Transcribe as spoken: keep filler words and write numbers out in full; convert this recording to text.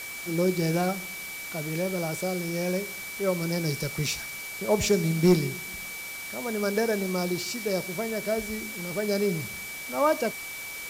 loo jeedaa kabila balasa liele, hiyo maneno itakwisha. Ni option ni mbili. Kama ni Mandera ni mali shida ya kufanya kazi, unafanya nini? Unawacha